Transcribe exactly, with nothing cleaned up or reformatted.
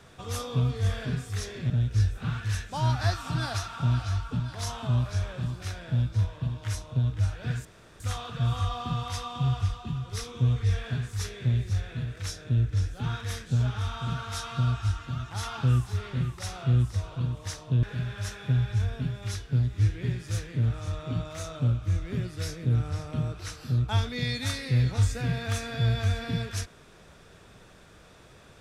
امیری حسین